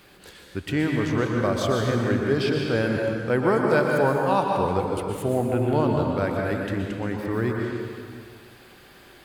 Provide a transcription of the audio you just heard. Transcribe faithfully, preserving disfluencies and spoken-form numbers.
The tune was written by Sir Henry Bishop, and they wrote that for an opera that was performed in London back in eighteen twenty-three.